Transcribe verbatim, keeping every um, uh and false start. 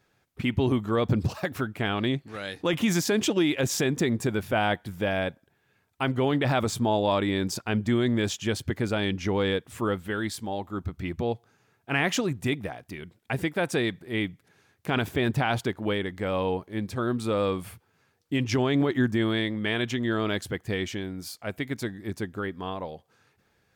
people who grew up in Blackford County. Right. Like, he's essentially assenting to the fact that I'm going to have a small audience. I'm doing this just because I enjoy it for a very small group of people. And I actually dig that, dude. I think that's a, a kind of fantastic way to go in terms of enjoying what you're doing, managing your own expectations. I think it's a it's a great model.